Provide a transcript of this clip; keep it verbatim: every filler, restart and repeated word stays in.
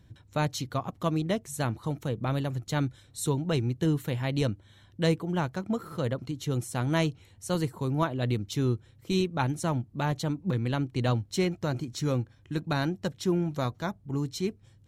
và chỉ có Upcom Index giảm không phẩy ba mươi lăm phần trăm xuống bảy mươi tư phẩy hai điểm. Đây cũng là các mức khởi động thị trường sáng nay, giao dịch khối ngoại là điểm trừ khi bán dòng ba trăm bảy mươi lăm tỷ đồng. Trên toàn thị trường, lực bán tập trung vào các blue chip